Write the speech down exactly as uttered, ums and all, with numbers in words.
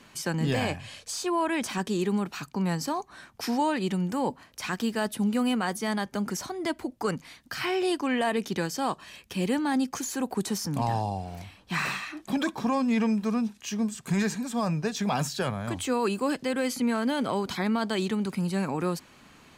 있었는데 예. 시월을 자기 이름으로 바꾸면서 구월 이름도 자기가 존경에 맞지 않았던 그 선대 폭군 칼리굴라를 기려서 게르마니쿠스로 고쳤습니다. 어. 야, 근데 그런 이름들은 지금 굉장히 생소한데 지금 안 쓰잖아요. 그렇죠. 이거대로 했으면은 어우 달마다 이름도 굉장히 어려웠.